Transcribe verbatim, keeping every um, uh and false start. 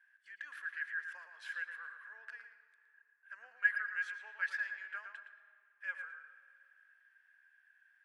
You do forgive your thoughtless friend for her cruelty, and won't make her miserable by saying you don't? Ever.